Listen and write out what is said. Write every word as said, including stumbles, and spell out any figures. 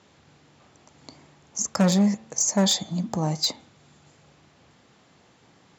скажи саша не плачь